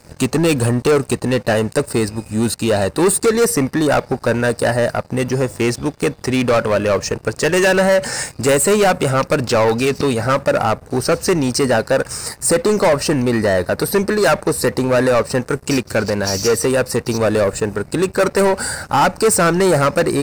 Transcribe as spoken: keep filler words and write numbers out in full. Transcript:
कितने घंटे और कितने टाइम तक फेसबुक यूज़ किया है। तो उसके लिए सिंपली आपको करना क्या है, अपने जो है फेसबुक के थ्री डॉट वाले ऑप्शन पर चले जाना है। जैसे ही आप यहाँ पर जाओगे तो यहाँ पर आपको सबसे नीचे जाकर सेटिंग का ऑप्शन मिल जाएगा। तो सिंपली आपको सेटिंग वाले ऑप्शन पर क्लिक कर देना है। जैसे ही आप सेटिंग वाले ऑप्शन पर क्लिक करते हो आपके सामने यहाँ पर एक